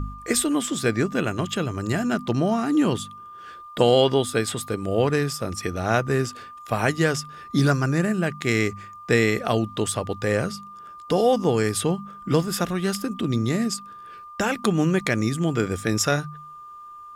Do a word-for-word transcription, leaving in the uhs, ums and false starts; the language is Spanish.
Eso no sucedió de la noche a la mañana, tomó años. Todos esos temores, ansiedades, fallas y la manera en la que te autosaboteas, todo eso lo desarrollaste en tu niñez, tal como un mecanismo de defensa